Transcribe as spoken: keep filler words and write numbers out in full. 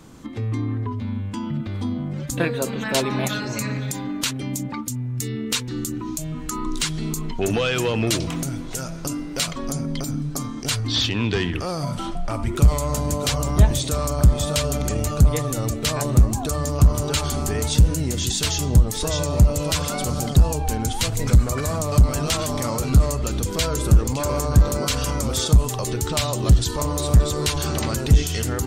Trik satu sekali masuk. Omae wa mou shindeiru. I'll be gone, be stuck, be stuck, I'm gone, I'm done. Bitch, yeah, she said she wanna fuck. Smoking dope and it's fucking up my lungs. Counting up like the first of the month. I'ma soak up the cloud like a sponge. I'm my dick in her